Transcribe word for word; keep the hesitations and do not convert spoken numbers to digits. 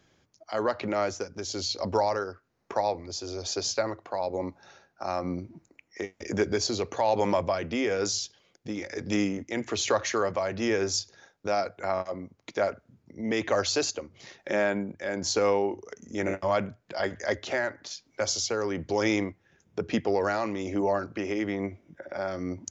I recognize that this is a broader problem. This is a systemic problem. Um, it, it, this is a problem of ideas, the the infrastructure of ideas that um, that make our system, and and so you know I, I I can't necessarily blame the people around me who aren't behaving um,